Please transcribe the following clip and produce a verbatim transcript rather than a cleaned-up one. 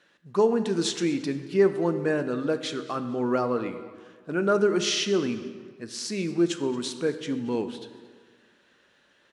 Go into the street and give one man a lecture on morality, and another a shilling, and see which will respect you most.